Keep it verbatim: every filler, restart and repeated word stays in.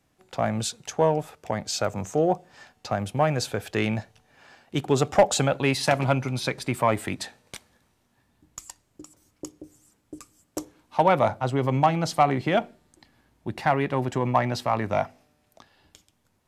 times twelve point seven four times minus fifteen equals approximately seven hundred sixty-five feet. However, as we have a minus value here, we carry it over to a minus value there.